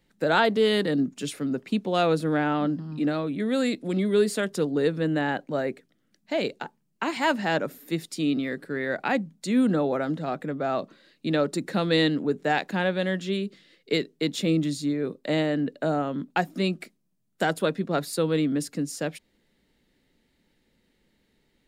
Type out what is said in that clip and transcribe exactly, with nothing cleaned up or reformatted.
that I did and just from the people I was around, mm-hmm. you know, you really, when you really start to live in that, like, hey, I, I have had a fifteen-year career. I do know what I'm talking about. You know, to come in with that kind of energy, it it changes you. And um, I think that's why people have so many misconceptions.